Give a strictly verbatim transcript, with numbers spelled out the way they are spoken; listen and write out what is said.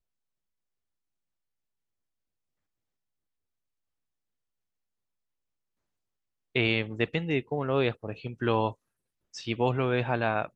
Eh, depende de cómo lo veas. Por ejemplo, si vos lo ves a la,